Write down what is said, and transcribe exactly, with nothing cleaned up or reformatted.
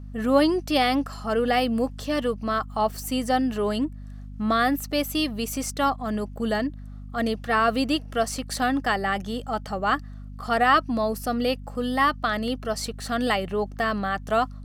rowing ट्याङ्कहरूलाई मुख्य रूपमा of season rowing, मांसपेसी विशिष्ट अनुकूलन अनि प्राविधिक प्रशिक्षणका लागि अथवा खराब मौसमले खुल्ला पानी प्रशिक्षणलाई रोक्दा मात्र